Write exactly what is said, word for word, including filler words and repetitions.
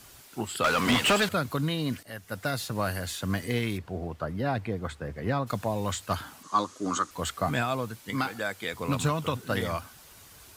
plussaa ja miinusta. Sovitaanko niin, että tässä vaiheessa me ei puhuta jääkiekosta eikä jalkapallosta alkuunsa, koska... Me aloitettiin mä, jääkiekolla. No se on totta, niin. Joo.